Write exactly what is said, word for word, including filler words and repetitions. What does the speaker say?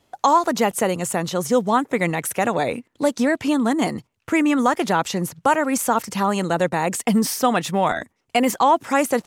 All the jet-setting essentials you'll want for your next getaway, like European linen, premium luggage options, buttery soft Italian leather bags, and so much more. And is all priced at